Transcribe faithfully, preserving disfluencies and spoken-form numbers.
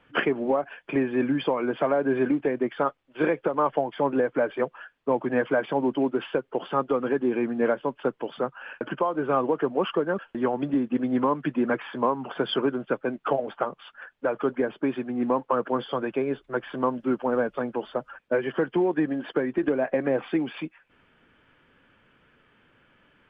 prévoit que les élus sont, le salaire des élus est indexant directement en fonction de l'inflation. Donc, une inflation d'autour de sept pour cent donnerait des rémunérations de sept pour cent. La plupart des endroits que moi je connais, ils ont mis des, des minimums puis des maximums pour s'assurer d'une certaine constance. Dans le cas de Gaspé, c'est minimum un virgule soixante-quinze, maximum deux virgule vingt-cinq pour cent. Euh, j'ai fait le tour des municipalités de la M R C aussi.